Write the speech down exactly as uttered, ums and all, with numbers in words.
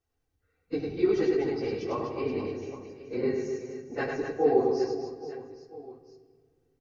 If a huge advantage of aliens is that support